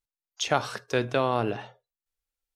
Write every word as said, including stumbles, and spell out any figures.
Ceacht a Dála